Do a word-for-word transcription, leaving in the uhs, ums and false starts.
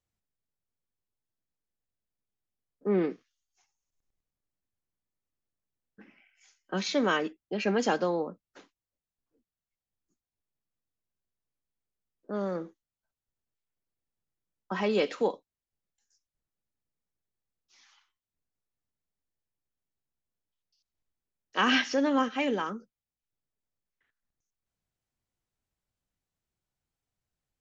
嗯，啊，是吗？有什么小动物？嗯，我还野兔。啊，真的吗？还有狼。